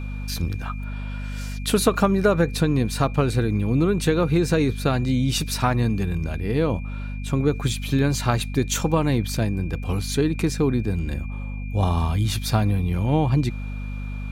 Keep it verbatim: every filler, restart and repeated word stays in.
습니다. 출석합니다. 백천님, 사팔사육님. 오늘은 제가 회사 입사한 지 이십사 년 되는 날이에요. 천구백구십칠 년 사십 대 초반에 입사했는데 벌써 이렇게 세월이 됐네요. 와, 이십사 년이요. 한직